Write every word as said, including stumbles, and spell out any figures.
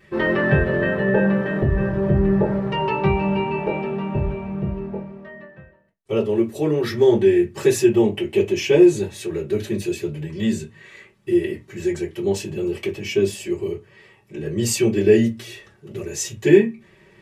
Voilà, dans le prolongement des précédentes catéchèses sur la doctrine sociale de l'Église, et plus exactement ces dernières catéchèses sur la mission des laïcs dans la cité,